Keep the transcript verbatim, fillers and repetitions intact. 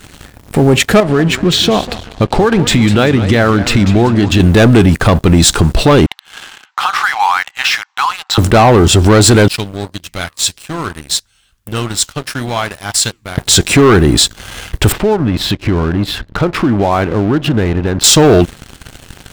for which coverage was sought. According to United Guaranty Mortgage Indemnity Company's complaint, Countrywide issued billions of dollars of residential mortgage-backed securities, known as Countrywide Asset-Backed Securities. To form these securities, Countrywide originated and sold